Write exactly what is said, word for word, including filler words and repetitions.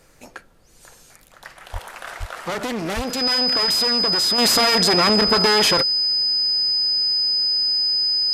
I think ninety-nine percent of the suicides in Andhra Pradesh are